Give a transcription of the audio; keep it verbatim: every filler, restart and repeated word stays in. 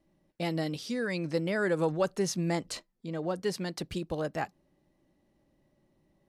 and then hearing the narrative of what this meant, you know, what this meant to people at that